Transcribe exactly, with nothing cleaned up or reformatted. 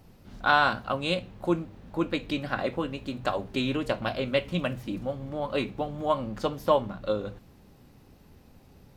อ่าเอางี้คุณคุณไปกินหาไอ้พวกนี้กินเก่ากีรู้จักไหมไอ้เม็ดที่มันสีม่วงม่วงเอ้ยม่วงม่วงส้มส้มอ่ะเออ